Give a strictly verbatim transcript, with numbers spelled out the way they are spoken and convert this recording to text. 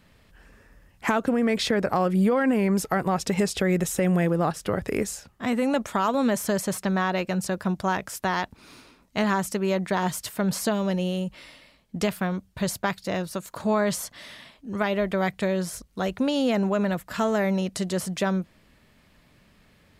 How can we make sure that all of your names aren't lost to history the same way we lost Dorothy's? I think the problem is so systematic and so complex that it has to be addressed from so many different perspectives. Of course, writer-directors like me and women of color need to just jump